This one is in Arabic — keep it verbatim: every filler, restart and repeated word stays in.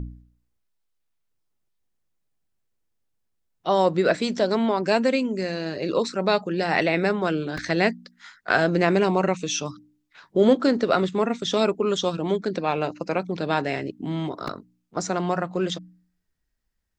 اه بيبقى فيه تجمع جاذرينج، الأسرة بقى كلها، العمام والخالات. آه، بنعملها مرة في الشهر. وممكن تبقى مش مرة في الشهر كل شهر، ممكن تبقى على فترات متباعدة يعني م- آه، مثلا مرة كل شهر.